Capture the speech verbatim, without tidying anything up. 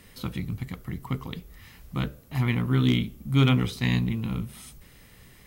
stuff you can pick up pretty quickly. But having a really good understanding of